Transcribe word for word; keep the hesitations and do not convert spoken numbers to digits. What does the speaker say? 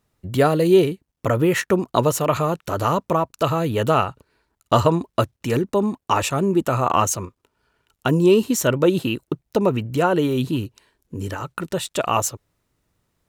विद्यालये प्रवेष्टुम् अवसरः तदा प्राप्तः यदा अहम् अत्यल्पम् आशान्वितः आसम्, अन्यैः सर्वैः उत्तमविद्यालयैः निराकृतश्च आसम्।